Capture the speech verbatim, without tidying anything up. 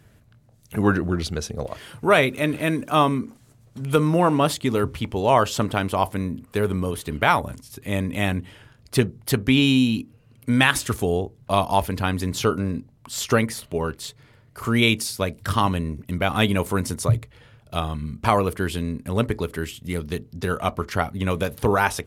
We're we're just missing a lot. Right, and and um, the more muscular people are, sometimes often they're the most imbalanced, and and to to be masterful, uh, oftentimes in certain strength sports, creates like common imbalance. You know, for instance, like um, powerlifters and Olympic lifters, you know, that their upper trap, you know, that thoracic